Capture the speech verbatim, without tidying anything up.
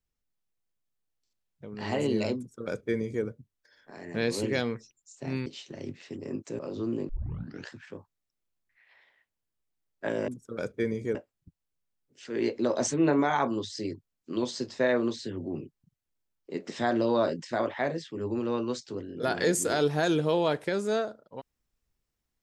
يا ابن هل الذين انت اللعيب سبقتني كده. انا ماشي بقول لك كمل. مم. مستعدش لعيب في الانتر اظن رخم شويه. آه انت سبقتني كده. في لو قسمنا الملعب نصين، نص دفاعي ونص هجومي، الدفاع اللي هو الدفاع والحارس، والهجوم اللي هو الوسط وال... لا وال... اسأل هل هو كذا